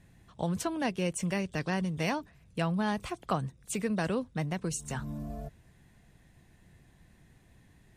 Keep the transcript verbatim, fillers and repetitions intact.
엄청나게 증가했다고 하는데요. 영화 탑건 지금 바로 만나보시죠.